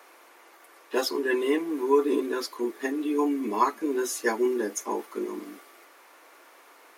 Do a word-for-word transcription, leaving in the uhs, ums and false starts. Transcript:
Das Unternehmen wurde in das Kompendium Marken des Jahrhunderts aufgenommen.